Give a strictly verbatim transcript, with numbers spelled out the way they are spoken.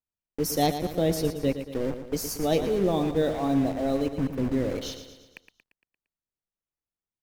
The Sacrifice of Victor is slightly longer on the early configuration.